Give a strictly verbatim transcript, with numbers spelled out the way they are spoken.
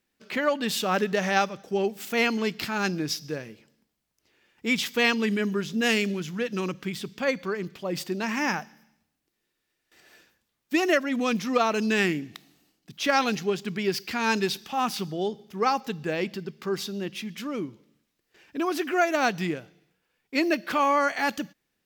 Carol decided to have a, quote, family kindness day. Each family member's name was written on a piece of paper and placed in the hat. Then everyone drew out a name. The challenge was to be as kind as possible throughout the day to the person that you drew. And it was a great idea. In the car, at the